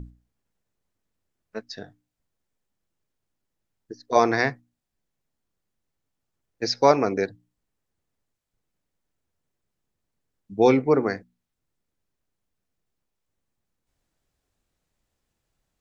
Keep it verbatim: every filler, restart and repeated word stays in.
अच्छा। इस्कॉन है। इस्कॉन मंदिर। बोलपुर में।